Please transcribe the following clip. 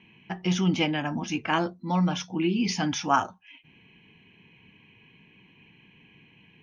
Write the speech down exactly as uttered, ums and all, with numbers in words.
És un gènere musical molt masculí i sensual.